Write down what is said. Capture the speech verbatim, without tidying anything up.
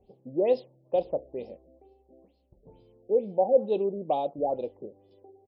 Yes कर सकते हैं। एक बहुत जरूरी बात याद रखें,